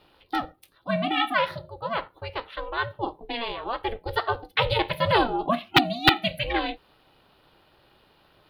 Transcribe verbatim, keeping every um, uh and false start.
อุ้ยไม่แน่ใจคือกูก็แบบคุยกับทางบ้านผัวกูไปแล้วว่าแต่เดี๋ยวกูจะเอาไอเดียไปเสนออุ้ยมันเงียบจริงๆเลย